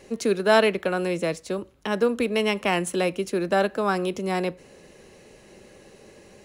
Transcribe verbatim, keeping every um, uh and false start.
ചുരിദാർ എടുക്കണമെന്ന് വിചാരിച്ചു. അതും പിന്നെ ഞാൻ ക്യാൻസലാക്കി. ചുരിദാറൊക്കെ വാങ്ങിയിട്ട് ഞാൻ